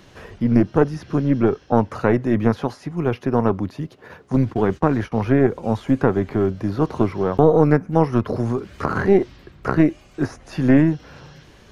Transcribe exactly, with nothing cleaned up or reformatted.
Il n'est pas disponible en trade et bien sûr si vous l'achetez dans la boutique, vous ne pourrez pas l'échanger ensuite avec euh, des autres joueurs. Bon, honnêtement je le trouve très très stylé.